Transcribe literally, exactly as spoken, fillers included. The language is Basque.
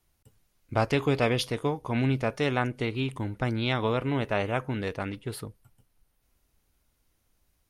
Bateko eta besteko komunitate, lantegi, konpainia, gobernu eta erakundeetan dituzu.